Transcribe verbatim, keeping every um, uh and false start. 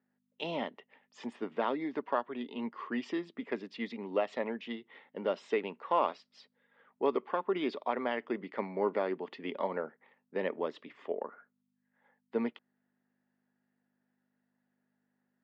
And since the value of the property increases because it's using less energy and thus saving costs, well, the property has automatically become more valuable to the owner than it was before. The